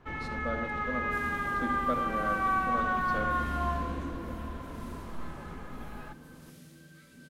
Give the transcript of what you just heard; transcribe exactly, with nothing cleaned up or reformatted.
see on päev jätkub olema, kõik Pärnu ja kunagi see